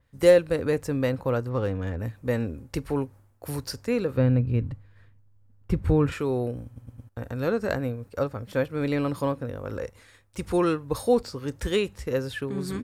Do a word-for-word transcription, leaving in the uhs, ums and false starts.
הבדל בעצם בין כל הדברים האלה, בין טיפול קבוצתי לבין נגיד טיפול שהוא, אני לא יודעת, אני עוד פעם, משתמש במילים לא נכונות כנראה, אבל טיפול בחוץ, ריטריט, איזשהו